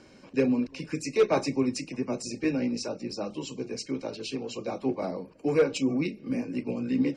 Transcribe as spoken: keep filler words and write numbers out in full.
des gens qui critiquaient partis politiques qui étaient participés dans l'initiative ça tout sous prétexte que tu as cherché mon soldat tout par ouverture oui mais il y a une limite